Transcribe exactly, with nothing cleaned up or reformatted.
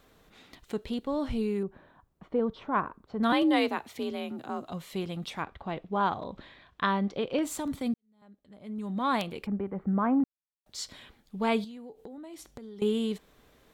For people who feel trapped, and I know that feeling of, of feeling trapped quite well, and it is something in your mind, it can be this mindset where you almost believe